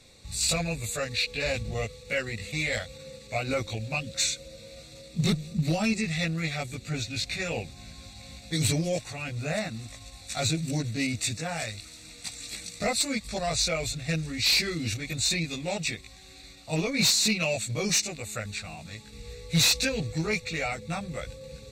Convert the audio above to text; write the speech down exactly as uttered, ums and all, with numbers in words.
Some of the French dead were buried here by local monks. But why did Henry have the prisoners killed? It was a war crime then, as it would be today. Perhaps if we put ourselves in Henry's shoes, we can see the logic. Although he's seen off most of the French army, he's still greatly outnumbered.